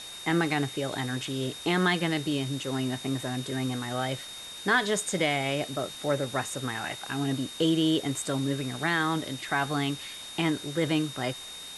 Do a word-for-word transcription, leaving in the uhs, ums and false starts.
Am I going to feel energy? Am I going to be enjoying the things that I'm doing in my life? Not just today, but for the rest of my life. I want to be eighty and still moving around and traveling and living life